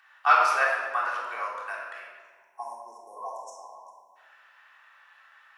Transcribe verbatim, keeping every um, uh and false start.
I was left with my little girl, Penelope, armed with no other child.